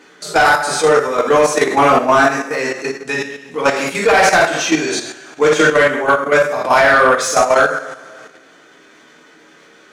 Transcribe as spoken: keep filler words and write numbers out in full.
Back to sort of a real estate one oh one, it, it, it, like if you guys have to choose which you're going to work with, a buyer or a seller,